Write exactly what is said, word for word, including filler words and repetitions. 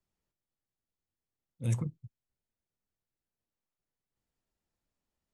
Du coup,